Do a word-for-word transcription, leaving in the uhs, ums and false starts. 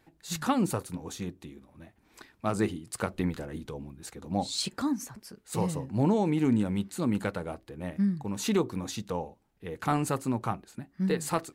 視観察の教えっていうのをね、まあ、ぜひ使ってみたらいいと思うんですけども。視観察、そうそう、えー、物を見るにはみっつの見方があってね、うん、この視力の視と、えー、観察の観ですね、で察